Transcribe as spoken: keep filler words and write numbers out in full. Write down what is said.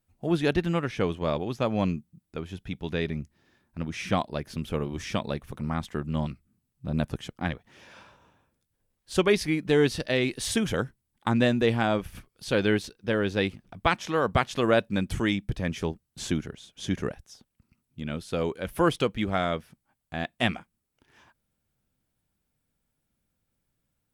What was I did another show as well. What was that one that was just people dating, and it was shot like some sort of it was shot like fucking Master of None, the Netflix show. Anyway, so basically there is a suitor, and then they have so there's there is a, a bachelor or bachelorette, and then three potential suitors, suitorettes. You know, so uh, first up you have uh, Emma.